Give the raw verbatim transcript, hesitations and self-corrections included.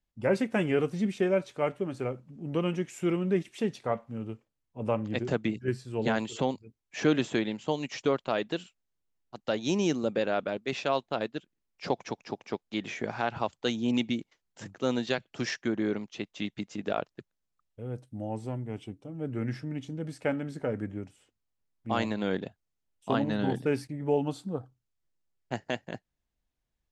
gerçekten yaratıcı bir şeyler çıkartıyor mesela. Bundan önceki sürümünde hiçbir şey çıkartmıyordu adam E gibi. tabii Ücretsiz olan yani son sürümünde. şöyle söyleyeyim son üç dört aydır hatta yeni yılla beraber beş altı aydır çok çok çok çok gelişiyor. Her hafta yeni bir tıklanacak tuş görüyorum ChatGPT'de artık. Evet, muazzam gerçekten ve dönüşümün içinde biz kendimizi kaybediyoruz bir Aynen yandan. öyle. Aynen Sonumuz öyle. dosta eski gibi olmasın da.